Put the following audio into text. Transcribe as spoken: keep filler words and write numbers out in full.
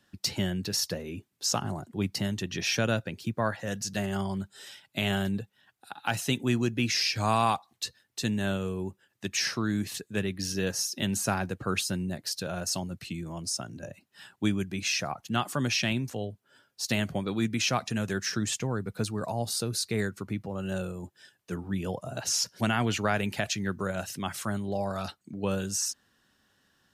we tend to stay silent. We tend to just shut up and keep our heads down. And I think we would be shocked to know the truth that exists inside the person next to us on the pew on Sunday. We would be shocked, not from a shameful standpoint, but we'd be shocked to know their true story, because we're all so scared for people to know the real us. When I was writing Catching Your Breath, my friend Laura was